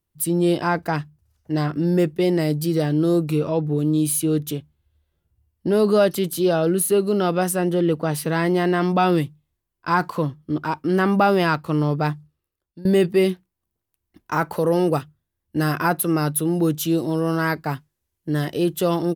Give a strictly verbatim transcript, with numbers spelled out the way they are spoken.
tinye aka na mmepe Naịjirịa n'oge ọ bụ onyeisi oche. N'oge ọchịchị ya, Olusegun Obasanjo lekwasịrị anya na mgbanwe akụ na mgbanwe akụ na ụba, mmepe akụrụngwa na atụmatụ mgbochi nrụrụ aka na ịchọ